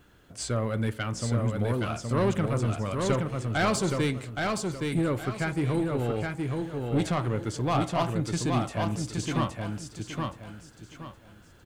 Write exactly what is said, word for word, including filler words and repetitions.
So, and they found someone so, who's more left. They're always going to find someone who's more left. So, I also so, think, I also think, you know, for Kathy Hochul, you know, for Kathy Hochul, we talk about this a lot. We talk Authenticity about this a lot. Tends Authenticity to Trump. Tends to Trump.